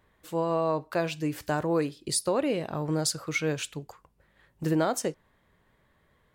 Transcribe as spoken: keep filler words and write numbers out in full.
В каждой второй истории, а у нас их уже штук двенадцать,